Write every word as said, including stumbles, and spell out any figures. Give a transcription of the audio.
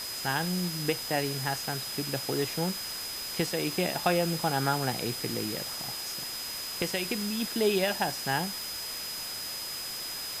مثلا بهترین هستن تو فیلد خودشون کسایی که هایر میکنن معمولا ای پلیر خاصه. کسایی که بی پلیر هستن